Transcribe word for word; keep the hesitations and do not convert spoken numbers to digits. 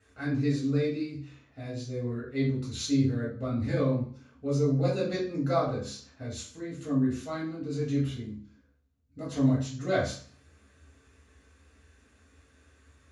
And his lady, as they were able to see her at Bun Hill, was a weather-bitten goddess, as free from refinement as a gypsy, not so much dressed.